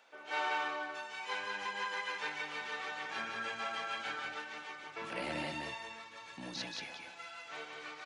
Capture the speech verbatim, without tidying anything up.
Время музыки.